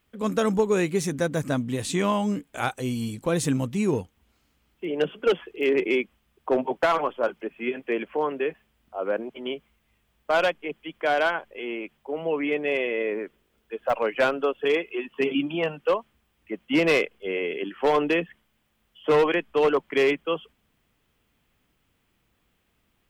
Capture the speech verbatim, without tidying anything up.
¿Contar un poco de qué se trata esta ampliación y cuál es el motivo? Sí, nosotros eh, eh, convocamos al presidente del Fondes, a Bernini, para que explicara eh, cómo viene desarrollándose el seguimiento que tiene eh, el Fondes sobre todos los créditos